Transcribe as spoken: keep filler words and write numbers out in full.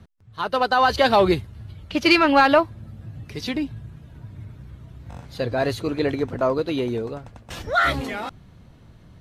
हाँ तो बताओ आज क्या खाओगी? खिचड़ी मंगवा लो। खिचड़ी? सरकारी स्कूल की लड़की पटाओगे तो यही होगा।